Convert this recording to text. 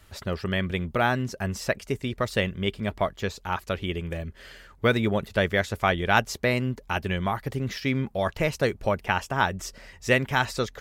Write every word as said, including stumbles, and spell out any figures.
Listeners remembering brands and sixty-three percent making a purchase after hearing them. Whether you want to diversify your ad spend, add a new marketing stream, or test out podcast ads, Zencastr's